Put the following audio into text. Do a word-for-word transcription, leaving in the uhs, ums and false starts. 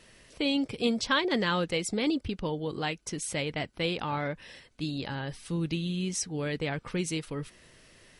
I think in China nowadays, many people would like to say that they are the uh, foodies or they are crazy for